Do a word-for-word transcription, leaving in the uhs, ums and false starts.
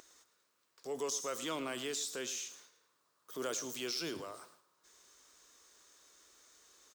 Błogosławiona jesteś, któraś uwierzyła.